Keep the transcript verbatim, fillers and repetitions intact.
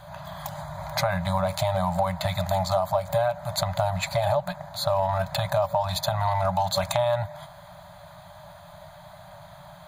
try to do what I can to avoid taking things off like that, but sometimes you can't help it. So I'm going to take off all these ten millimeter bolts I can.